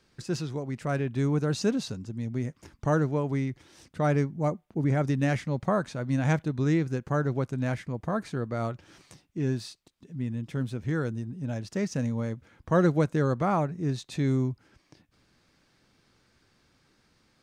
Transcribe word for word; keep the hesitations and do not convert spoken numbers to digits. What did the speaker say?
This is what we try to do with our citizens. I mean, we part of what we try to, what we have the national parks. I mean, I have to believe that part of what the national parks are about is, I mean, in terms of here in the United States anyway, part of what they're about is to